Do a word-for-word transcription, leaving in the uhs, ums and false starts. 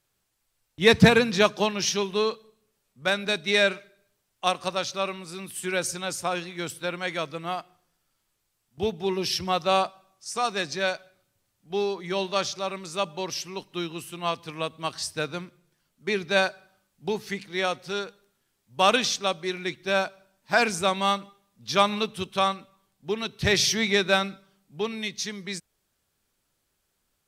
Yeterince konuşuldu. Ben de diğer arkadaşlarımızın süresine saygı göstermek adına bu buluşmada sadece bu yoldaşlarımıza borçluluk duygusunu hatırlatmak istedim. Bir de bu fikriyatı barışla birlikte her zaman canlı tutan, bunu teşvik eden, bunun için biz